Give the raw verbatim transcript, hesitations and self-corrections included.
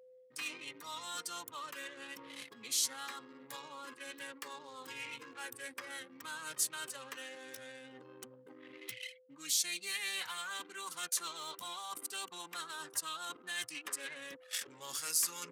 دیما دوباره میشم ما دل ما اینقدر همت نداره گوشه ابرو حتی آفتاب و مهتاب ندیده ما خزون